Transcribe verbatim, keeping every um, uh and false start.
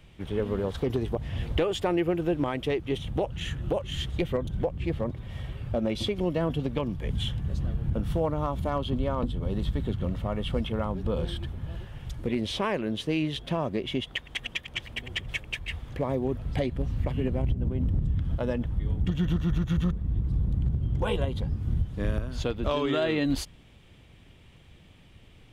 To everybody else, going to this point. Don't stand in front of the mine tape, just watch, watch your front, watch your front. And they signal down to the gun pits. And four and a half thousand yards away, this Vickers gun fired a twenty round burst. But in silence, these targets just plywood, paper, flapping about in the wind, and then way later. Yeah. So the oh, delay yeah. in